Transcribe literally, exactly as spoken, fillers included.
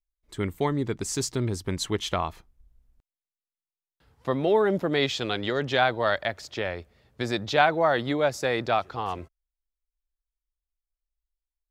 to inform you that the system has been switched off. For more information on your Jaguar X J, visit jaguar U S A dot com.